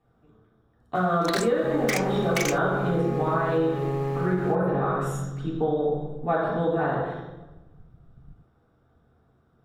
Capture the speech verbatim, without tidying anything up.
Um, the other thing that's actually opened up is why Greek Orthodox people, why people that